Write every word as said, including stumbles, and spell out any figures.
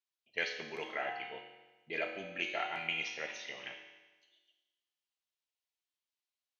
testo burocratico della pubblica amministrazione.